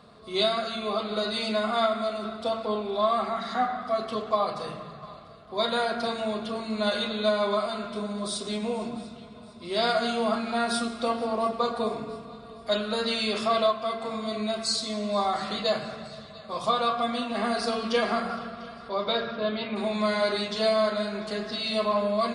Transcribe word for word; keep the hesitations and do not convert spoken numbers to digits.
يا أيها الذين آمنوا اتقوا الله حق تقاته ولا تموتن إلا وأنتم مسلمون يا أيها الناس اتقوا ربكم الذي خلقكم من نفس واحدة وخلق منها زوجها وبث منهما رجالا كثيرا